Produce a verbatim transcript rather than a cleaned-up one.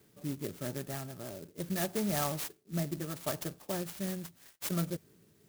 you get further down the road. If nothing else, maybe the reflective questions, some of the